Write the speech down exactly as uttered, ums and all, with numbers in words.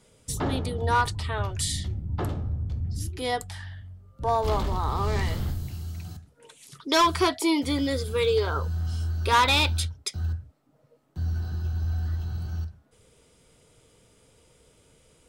They do not count. Skip. Blah blah blah. Alright. No cutscenes in this video. Got it?